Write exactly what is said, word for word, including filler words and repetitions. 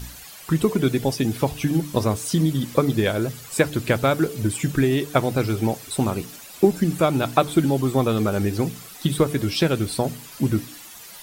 Plutôt que de dépenser une fortune dans un simili-homme idéal, certes capable de suppléer avantageusement son mari. Aucune femme n'a absolument besoin d'un homme à la maison, qu'il soit fait de chair et de sang ou de